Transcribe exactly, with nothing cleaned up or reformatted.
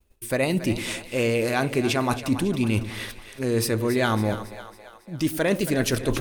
differenti e anche diciamo attitudini, eh, se vogliamo, differenti fino a un certo punto.